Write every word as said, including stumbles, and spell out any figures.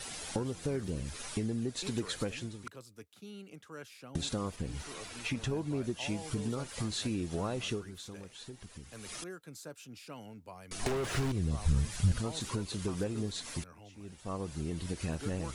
On the third day, in the midst of expressions of because of the keen interest shown staffing, she told me that she could not conceive why I showed her so much sympathy and the clear conception shown by or opinion of her in consequence of the readiness she had followed me into the cafe.